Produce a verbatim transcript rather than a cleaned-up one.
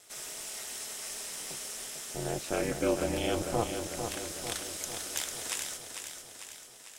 And that's how you build an amp.